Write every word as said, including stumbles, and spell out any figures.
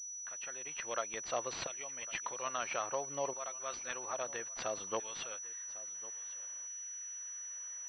Քաչալերիչ որագե ցավը սալյո մեջ կորոնա ժահրով նոր վարակվածներու հարադև ցած դոգոսը